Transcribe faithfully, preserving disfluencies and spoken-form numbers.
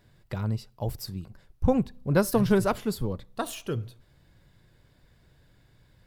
gar nicht aufzuwiegen. Punkt. Und das ist doch ein schönes Abschlusswort. Das stimmt.